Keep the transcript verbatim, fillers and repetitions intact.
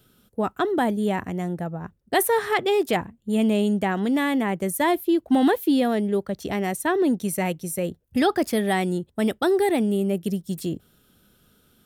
ko ambaliya a nan gaba. Ƙasar Haɗeja yanayin damuna na da zafi kuma mafi yawan lokaci ana samun gizagizai. Lokacin rani wani ɓangaren ne na girgije.